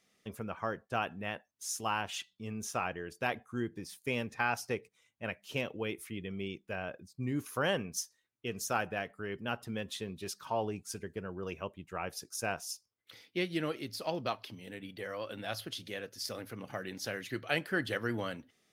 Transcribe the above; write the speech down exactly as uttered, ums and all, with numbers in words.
from the heart dot net slash insiders. That group is fantastic, and I can't wait for you to meet the new friends inside that group, not to mention just colleagues that are going to really help you drive success. Yeah, you know, it's all about community, Daryl, and that's what you get at the Selling from the Heart Insiders group. I encourage everyone,